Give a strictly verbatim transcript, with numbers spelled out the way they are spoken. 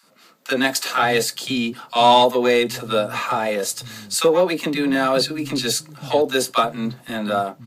the next highest key all the way to the highest. So what we can do now is we can just hold this button and uh,